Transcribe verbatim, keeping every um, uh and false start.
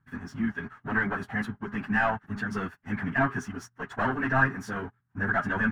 in his youth and wondering what his parents would, would think now in terms of him coming out, because he was like twelve when they died, and so never got to know him.